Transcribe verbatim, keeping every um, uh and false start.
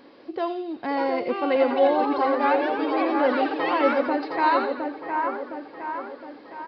Então, é, eu falei, eu vou em tal lugar e depois eu vou andando. Ele falou, ah, eu vou estar de carro, vou estar de carro, vou estar de carro, vou estar de carro.